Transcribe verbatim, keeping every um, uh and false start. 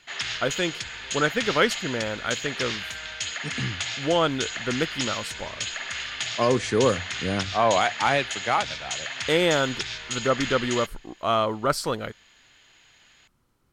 I think when I think of Ice Cream Man, I think of one, the Mickey Mouse bar. Oh, sure. Yeah. Oh, I, I had forgotten about it. And the W W F uh, wrestling item.